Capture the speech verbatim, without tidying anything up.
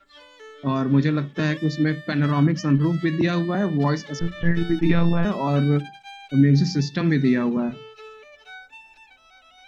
और मुझे लगता है कि उसमें पैनोरामिक सनरूफ भी दिया हुआ है, वॉइस असिस्टेंट भी दिया हुआ है और म्यूजिक सिस्टम भी दिया हुआ है।